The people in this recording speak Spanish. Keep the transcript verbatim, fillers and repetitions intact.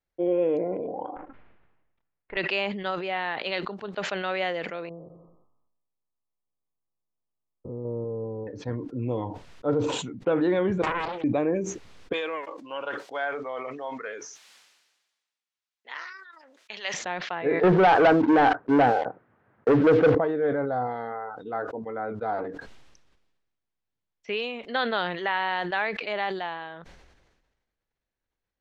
Oh, creo que es novia, en algún punto fue novia de Robin. Eh, se- no. O sea, también he visto Titanes, pero no recuerdo los nombres. Ah, es la Starfire. Es la, la, la, la, es la Starfire era la, la, como la Dark. Sí, no, no, la Dark era la,